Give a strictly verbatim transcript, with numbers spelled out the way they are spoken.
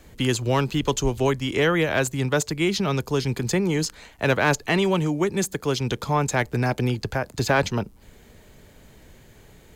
B has warned people to avoid the area as the investigation on the collision continues and have asked anyone who witnessed the collision to contact the Napanee Detachment.